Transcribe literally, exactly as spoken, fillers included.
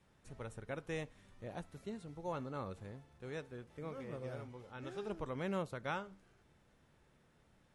Gracias por acercarte. Eh, ah, tus tienes un poco abandonados, ¿eh? Te voy a, te tengo no que quedar un poco. A nosotros, por lo menos, acá.